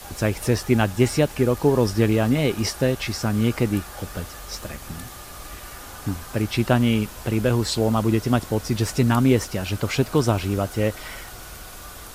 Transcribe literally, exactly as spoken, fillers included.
Keď sa ich cesty na desiatky rokov rozdelia, nie je isté, či sa niekedy opäť stretnú. Pri čítaní príbehu Slona budete mať pocit, že ste na mieste a že to všetko zažívate.